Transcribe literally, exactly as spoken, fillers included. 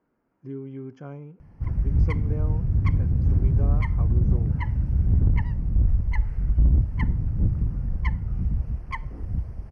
Liu Yuchai, Vincent Liao, and Sumida Haruzo.